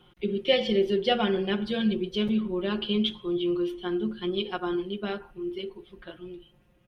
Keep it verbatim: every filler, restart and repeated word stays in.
Ibitekerezo by'abantu nabyo ntibijya bihura, kenshi ku ngingo zitandukanye abantu ntibakunze kuvuga rumwe.